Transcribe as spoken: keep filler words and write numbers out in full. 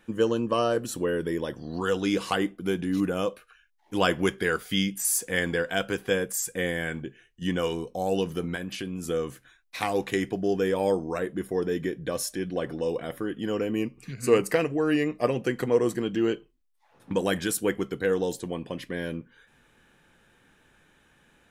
villain vibes where they like really hype the dude up, like with their feats and their epithets and, you know, all of the mentions of how capable they are right before they get dusted like low effort, you know what I mean? Mm-hmm. So it's kind of worrying. I don't think Komodo's gonna do it, but like just like with the parallels to One Punch Man,